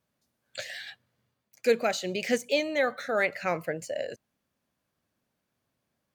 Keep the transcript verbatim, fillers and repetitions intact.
Good question, because in their current conferences